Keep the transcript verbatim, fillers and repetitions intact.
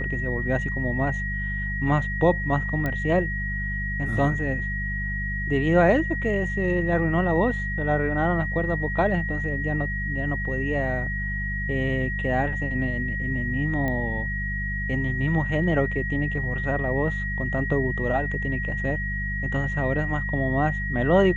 porque se volvió así como más, más pop, más comercial. Entonces, ajá, debido a eso que se le arruinó la voz, se le arruinaron las cuerdas vocales, entonces él ya no, ya no podía eh, quedarse en el, en el mismo en el mismo género que tiene que forzar la voz con tanto gutural que tiene que hacer. Entonces ahora es más como más melódico.